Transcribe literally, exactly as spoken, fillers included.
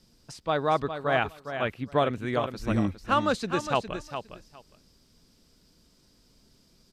by Robert by Kraft. Robert Kraft. Like he brought right. him into the office. Like, mm-hmm. how much did this, how help, much did this help us?